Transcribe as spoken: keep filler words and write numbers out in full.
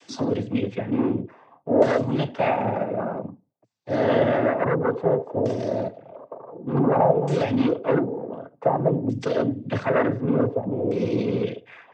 صبري كبير يعني. وهناك يعني تعمل بخلال يعني